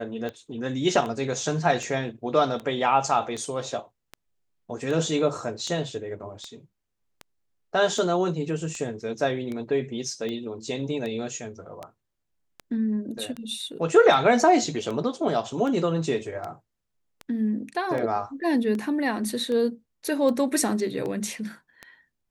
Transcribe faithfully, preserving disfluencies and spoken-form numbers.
你的你的理想的这个生态圈不断的被压榨、被缩小，我觉得是一个很现实的一个东西。但是呢，问题就是选择在于你们对彼此的一种坚定的一个选择吧。嗯，确实，我觉得两个人在一起比什么都重要，什么问题都能解决啊。嗯，但我感觉他们俩其实最后都不想解决问题了。